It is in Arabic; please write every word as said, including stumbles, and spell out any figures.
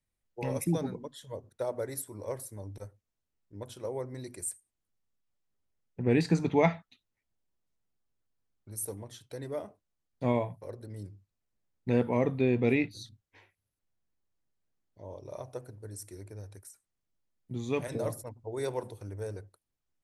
يعني في واصلا مباراة. الماتش بتاع باريس والارسنال ده، الماتش الاول مين اللي كسب؟ باريس كسبت واحد. لسه الماتش التاني بقى، اه، في ارض مين؟ ده يبقى ارض باريس. اه لا، اعتقد باريس كده كده هتكسب، مع بالظبط ان اه. ارسنال قويه برضو، خلي بالك.